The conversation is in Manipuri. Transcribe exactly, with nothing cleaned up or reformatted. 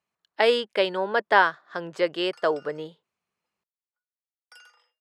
ꯑꯩ ꯀꯩꯅꯣꯝꯃꯇ ꯍꯪꯖꯒꯦ ꯇꯧꯕꯅꯤ꯫